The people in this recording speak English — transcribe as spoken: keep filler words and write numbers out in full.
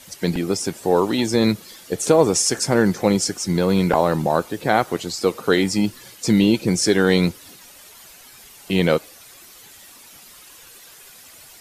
It's been delisted for a reason. It still has a six hundred twenty-six million dollars market cap, which is still crazy to me considering, you know,